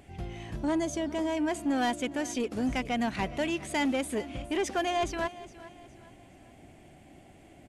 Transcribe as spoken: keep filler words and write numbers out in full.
お話を伺いますのは瀬戸市文化課の服部育さんです。よろしくお願いします。